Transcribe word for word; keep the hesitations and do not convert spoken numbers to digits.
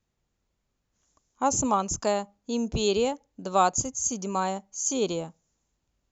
османская империя двадцать седьмая серия